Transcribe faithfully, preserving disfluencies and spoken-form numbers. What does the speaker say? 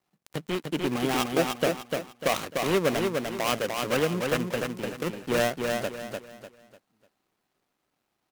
इति मया उक्त केवलं पादद्वयं चिन्तयन्ति कृत्य